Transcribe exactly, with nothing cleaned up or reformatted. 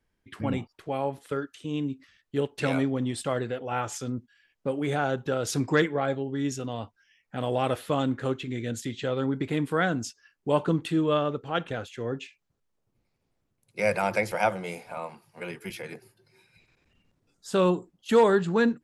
twenty twelve, thirteen. You'll tell yeah. me when you started at Lassen, but we had uh, some great rivalries and a, and a lot of fun coaching against each other. And we became friends. Welcome to uh, the podcast, George. Yeah, Don, thanks for having me. Um, really appreciate it. So George, when,